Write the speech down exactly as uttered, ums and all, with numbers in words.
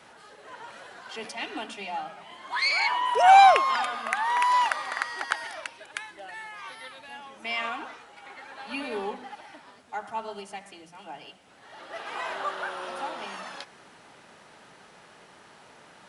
Je t'aime, Montreal. Um, Ma'am, you are probably sexy to somebody.